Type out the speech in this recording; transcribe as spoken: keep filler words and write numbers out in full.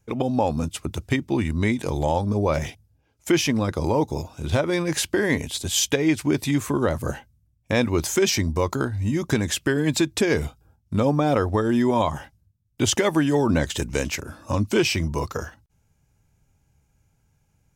moments with the people you meet along the way. Fishing like a local is having an experience that stays with you forever. And with Fishing Booker, you can experience it too, no matter where you are. Discover your next adventure on Fishing Booker.